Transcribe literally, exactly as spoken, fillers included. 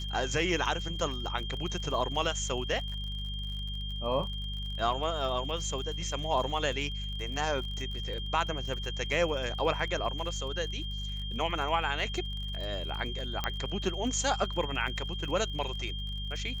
زي عارف انت العنكبوتة الارملة السوداء. اه الارمله السوداء دي سموها ارمله ليه؟ لانها بت... بت... بعد ما بتتجاوز اول حاجه الارمله السوداء دي نوع من انواع العناكب. آه العنكبوت الانثى اكبر من عنكبوت الولد مرتين، ماشي؟